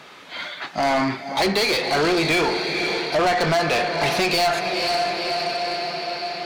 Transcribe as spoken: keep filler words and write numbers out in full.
Um, I dig it. I really do. I recommend it. I think after